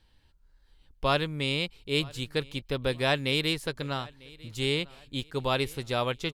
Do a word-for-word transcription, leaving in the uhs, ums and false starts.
पर में एह् जिकर कीते बगैर नेईं रेही सकनां जे इक बारी सजावट च